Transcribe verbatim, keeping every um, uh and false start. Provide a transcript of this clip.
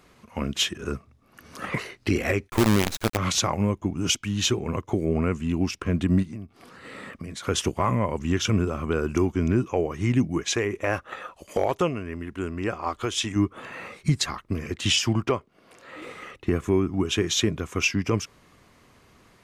orienteret. Det er ikke kun mennesker, der har savnet at gå ud og spise under coronavirus-pandemien. Mens restauranter og virksomheder har været lukket ned over hele U S A, er rotterne nemlig blevet mere aggressive i takt med, at de sulter. Det har fået U S A's Center for Sygdoms